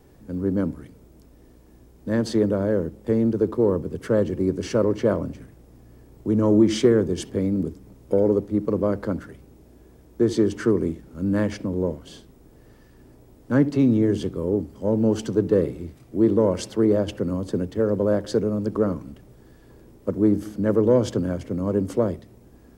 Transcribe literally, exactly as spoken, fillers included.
and remembering. Nancy and I are pained to the core by the tragedy of the Shuttle Challenger. We know we share this pain with all of the people of our country. This is truly a national loss. Nineteen years ago, almost to the day, we lost three astronauts in a terrible accident on the ground. But we've never lost an astronaut in flight.